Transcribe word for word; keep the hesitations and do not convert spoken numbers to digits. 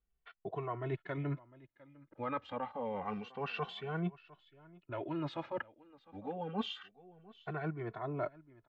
وكله عمال يتكلم. وانا بصراحه على المستوى الشخصي يعني، لو قلنا سفر وجوه مصر، انا قلبي متعلق